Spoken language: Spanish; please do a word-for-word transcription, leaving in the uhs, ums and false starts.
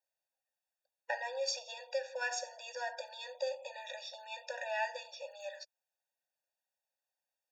Al año siguiente fue ascendido a teniente en el Regimiento Real de Ingenieros.